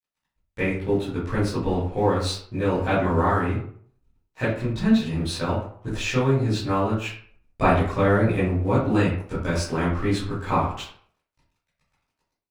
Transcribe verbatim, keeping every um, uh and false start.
faithful to the principle of Horace nil admirari, had contented himself with showing his knowledge by declaring in what lake the best lampreys were caught.